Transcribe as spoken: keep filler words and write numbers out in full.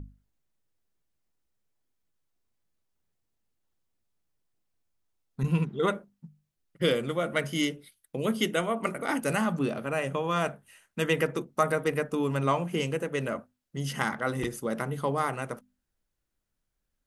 หรือว่าเออหรือว่าบางทีผมก็คิดนะว่ามันก็อาจจะน่าเบื่อก็ได้เพราะว่าในเป็นการ์ตูนตอนการเป็นการ์ตูนมันร้องเพลงก็จะเป็นแบบมีฉากอะไรสวยๆตามที่เขาวาดนะแต่